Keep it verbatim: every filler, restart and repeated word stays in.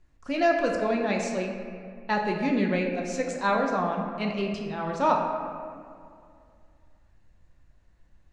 Cleanup was going nicely at the union rate of six hours on and eighteen hours off.